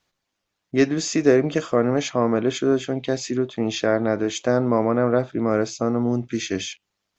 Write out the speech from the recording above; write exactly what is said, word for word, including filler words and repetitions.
یه دوستی داریم که خانومش حامله شده چون کسی رو تو این شهر نداشتن. مامانم رفت بیمارستان و موند پیشش.